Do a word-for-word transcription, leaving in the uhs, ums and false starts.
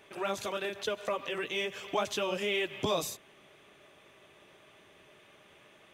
Rounds coming at you from every end. Watch your head bust.